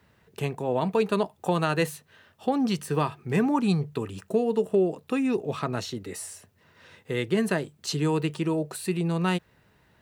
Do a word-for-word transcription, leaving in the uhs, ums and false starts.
健康ワンポイントのコーナーです。本日はメモリンとリコード法というお話です。えー、現在治療できるお薬のない